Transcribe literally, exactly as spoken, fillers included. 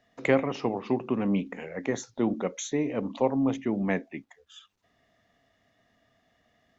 L'esquerra sobresurt una mica; aquesta té un capcer amb formes geomètriques.